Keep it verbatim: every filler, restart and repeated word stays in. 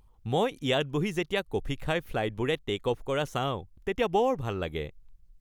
মই ইয়াত বহি যেতিয়া কফি খাই ফ্লাইটবোৰে টে'ক অফ কৰা চাওঁ তেতিয়া বৰ ভাল লাগে।